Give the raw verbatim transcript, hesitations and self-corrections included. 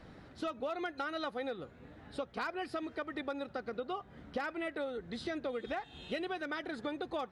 So government ನಾನಲ್ಲ final. So cabinet sub committee ಬಂದಿರತಕ್ಕಂಥದ್ದು, cabinet decision ತಗೊಂಡಿದೆ. Anyway the matter is going to court.